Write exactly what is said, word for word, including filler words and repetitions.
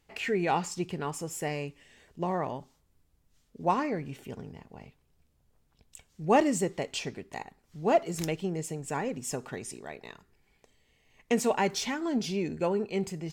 Curiosity can also say, Laurel, why are you feeling that way? What is it that triggered that? What is making this anxiety so crazy right now? And so I challenge you going into this